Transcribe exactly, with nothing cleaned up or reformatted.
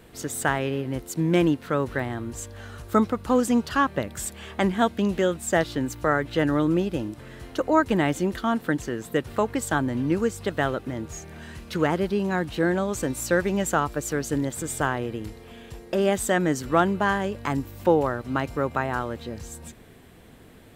Society and its many programs, from proposing topics and helping build sessions for our general meeting, to organizing conferences that focus on the newest developments, to editing our journals and serving as officers in this society. A S M is run by and for microbiologists.